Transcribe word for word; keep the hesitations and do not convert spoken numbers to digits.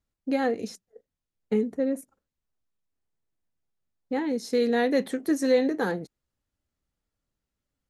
Yani işte enteresan. Yani şeylerde Türk dizilerinde de aynı.